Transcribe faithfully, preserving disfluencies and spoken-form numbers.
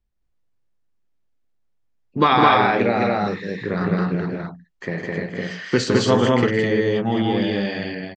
Vai, grande, grande, grande. Ok, ok, ok. Questo lo so perché moglie